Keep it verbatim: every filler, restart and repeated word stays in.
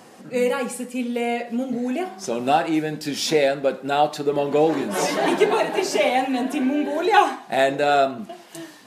reise til Mongolia. So not even to Skien, but now to the Mongolians. Ikke bare til Skien, men til Mongolia. And um,